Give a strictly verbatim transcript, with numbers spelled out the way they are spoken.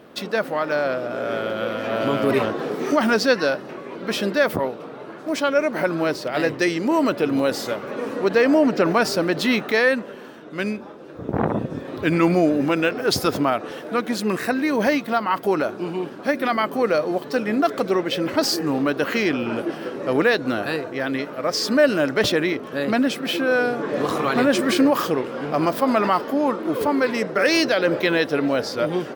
باش يدافعوا على منظورين، وإحنا زادة باش ندافعوا مش على ربح المؤسسة، على ديمومة المؤسسة. وديمومة المؤسسة ما تجي كان من النمو ومن الاستثمار. دونك لازم نخليو هيكلة معقولة، هيكلة معقولة. وقت اللي نقدروا باش نحسنوا مداخيل أولادنا، يعني رأس مالنا البشري ماناش باش ماناش باش نوخروا. أما فما المعقول وفما اللي بعيد على إمكانيات المؤسسة.